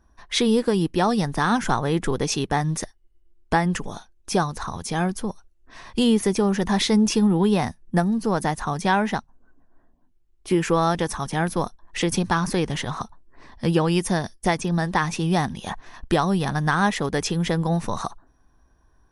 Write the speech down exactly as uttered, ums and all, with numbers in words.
是一个以表演杂耍为主的戏班子，班主叫草尖坐，意思就是他身轻如燕，能坐在草尖上。据说这草尖坐十七八岁的时候，有一次在荆门大戏院里表演了拿手的轻身功夫后，